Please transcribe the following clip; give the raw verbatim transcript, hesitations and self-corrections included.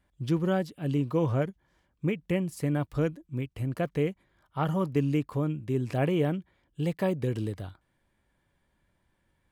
ᱡᱩᱵᱚᱨᱟᱡᱽ ᱟᱞᱤ ᱜᱚᱣᱦᱚᱨ ᱢᱤᱫᱴᱮᱱ ᱥᱮᱱᱟᱯᱷᱟᱹᱫ ᱢᱤᱫᱴᱷᱮᱱ ᱠᱟᱛᱮ ᱟᱨᱦᱚᱸ ᱫᱤᱞᱞᱤ ᱠᱷᱚᱱ ᱫᱤᱞ ᱫᱟᱲᱮᱭᱟᱱ ᱞᱮᱠᱟᱭ ᱫᱟᱹᱲ ᱞᱮᱫᱟ ᱾